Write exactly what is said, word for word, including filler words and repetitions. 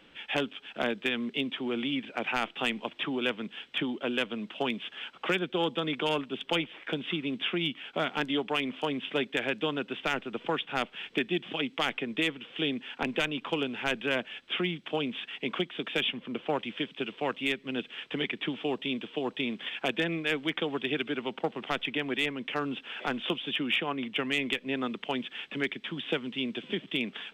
help uh, them into a lead at half-time of two eleven to eleven points. Credit though Donegal, despite conceding three, uh, Andy O'Brien finds like they had done at the start of the first half, they did fight back, and David Flynn and Danny Cullen had uh, three points in quick succession from the forty-fifth to the forty-eighth minute to make it two fourteen to fourteen. Uh, then uh, Wicklow were to hit a bit of a purple patch again with Eamon Kearns and substitute Shawnee Germain getting in on the points to make it two seventeen to fifteen.